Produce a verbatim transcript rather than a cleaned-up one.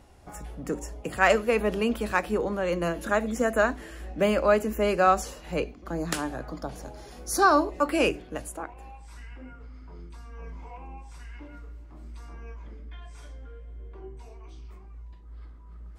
doet. Ik ga ook even het linkje ga ik hieronder in de beschrijving zetten. Ben je ooit in Vegas? Hey, kan je haar uh, contacten. So, oké, okay, let's start.